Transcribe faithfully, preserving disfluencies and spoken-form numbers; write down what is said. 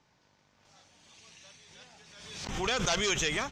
गुड़िया दाबी अच्छे क्या